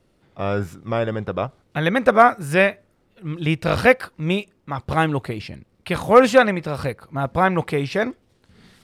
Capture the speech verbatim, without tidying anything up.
אז מה האלמנט הבא? האלמנט הבא זה להתרחק מהפריים לוקיישן. ככל שאני מתרחק מהפריים לוקיישן,